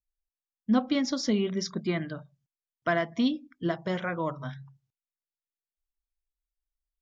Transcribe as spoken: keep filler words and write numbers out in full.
No pienso seguir discutiendo. Para ti, la perra gorda.